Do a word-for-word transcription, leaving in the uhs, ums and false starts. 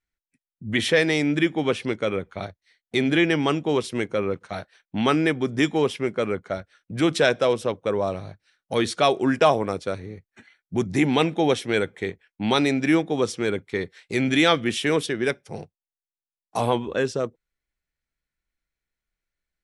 विषय ने इंद्रिय को वश में कर रखा है, इंद्रिय ने मन को वश में कर रखा है, मन ने बुद्धि को वश में कर रखा है, जो चाहता है वो सब करवा रहा है। और इसका उल्टा होना चाहिए, बुद्धि मन को वश में रखे, मन इंद्रियों को वश में रखे, इंद्रियां विषयों से विरक्त हों। अब ऐसा